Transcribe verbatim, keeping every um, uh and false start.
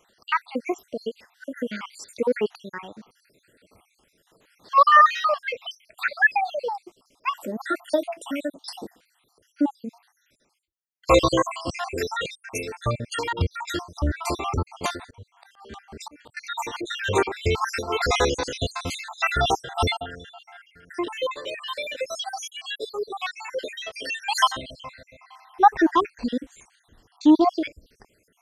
After this date, we have story time. Do not take attention. Welcome back, please.